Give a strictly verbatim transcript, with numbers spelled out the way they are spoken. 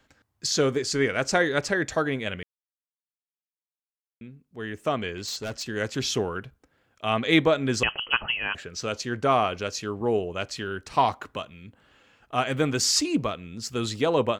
So, th- so yeah, that's how you're, that's how you're targeting enemy. Where your thumb is, that's your that's your sword. Um, A button is action, so that's your dodge, that's your roll, that's your talk button. Uh, and then the C buttons, those yellow buttons.